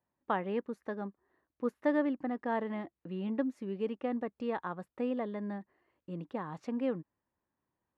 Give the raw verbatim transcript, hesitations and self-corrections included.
പഴയ പുസ്തകം പുസ്തക വിൽപ്പനക്കാരന് വീണ്ടും സ്വീകരിക്കാൻ പറ്റിയ അവസ്ഥയിലല്ലെന്ന് എനിക്ക് ആശങ്കയുണ്ട്.